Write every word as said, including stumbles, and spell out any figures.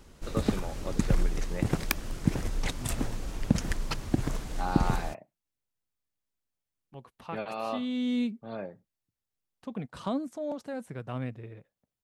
今年も私は無理ですね。はい。僕、パクチー、はい、特に乾燥したやつがダメで、